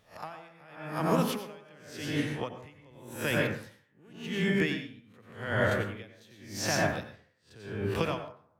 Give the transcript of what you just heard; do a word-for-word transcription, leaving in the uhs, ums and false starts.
I, I'm going to throw it out there and see what people think. Would you be prepared when you get to Saturday to put up